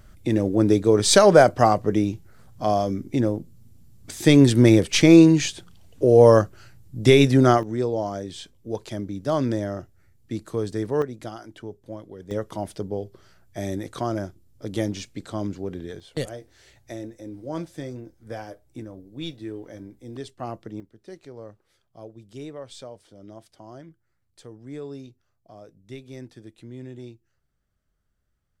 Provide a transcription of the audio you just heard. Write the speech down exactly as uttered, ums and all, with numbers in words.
you know, when they go to sell that property, um, you know, things may have changed, or they do not realize what can be done there because they've already gotten to a point where they're comfortable, and it kind of, again, just becomes what it is, yeah. right? And and one thing that, you know, we do, and in this property in particular, uh, we gave ourselves enough time to really uh, dig into the community,